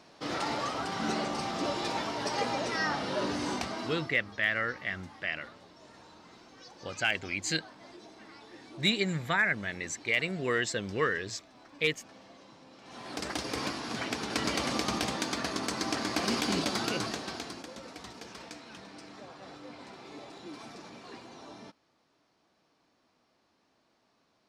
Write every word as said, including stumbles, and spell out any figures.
Will get better and better. 我再读一次。The environment is getting worse and worse. It's